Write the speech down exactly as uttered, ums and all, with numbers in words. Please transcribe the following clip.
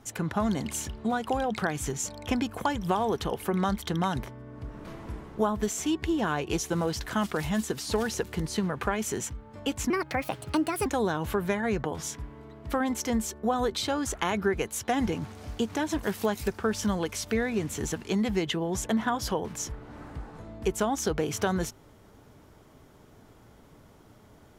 Components, like oil prices, can be quite volatile from month to month. While the C P I is the most comprehensive source of consumer prices, it's not perfect and doesn't allow for variables. For instance, while it shows aggregate spending, it doesn't reflect the personal experiences of individuals and households. It's also based on the